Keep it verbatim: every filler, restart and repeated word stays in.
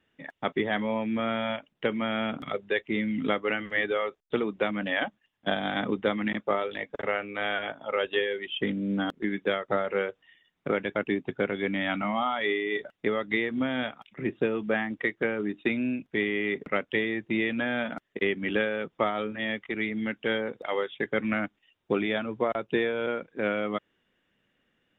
අපි හැමෝමටම අත්දැකීම් ලැබෙන මේ දවස්වල උද්දමනය උද්දමනය පාලනය කරන්න රජය විසින් විවිධාකාර වැඩ කටයුතු කරගෙන යනවා. ඒ ඒ වගේම රිසර්ව් බැංක් එක විසින් මේ රටේ තියෙන ඒ මිල පාලනය කිරීමට අවශ්‍ය කරන පොලි අනුපාතය